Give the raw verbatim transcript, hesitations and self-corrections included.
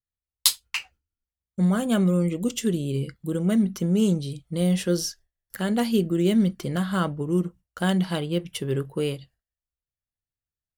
Omwanya murungi gucuriire gurimu emiti mingi n'enshozi kandi ahaiguru y'emiti n'aha bururu kandi hariyo ebicu birikwera.